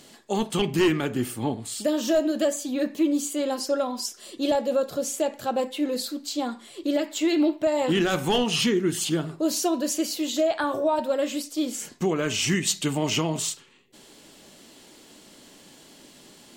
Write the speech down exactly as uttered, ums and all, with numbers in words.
Entendez ma défense. D'un jeune audacieux, punissez l'insolence. Il a de votre sceptre abattu le soutien. Il a tué mon père. Il a vengé le sien. Au sang de ses sujets, un roi doit la justice. Pour la juste vengeance,